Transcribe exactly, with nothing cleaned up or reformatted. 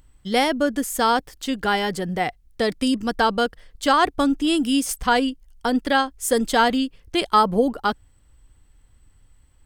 लैऽ बद्ध साथ च गाया जंदा ऐ, तरतीब मताबक चार पंक्तियें गी स्थाई, अंतरा, संचारी ते आभोग आखेआ जंदा ऐ।